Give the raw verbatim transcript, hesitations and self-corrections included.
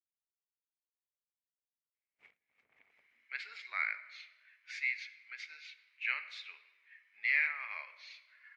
Missus Lyons sees Missus Johnstone near her house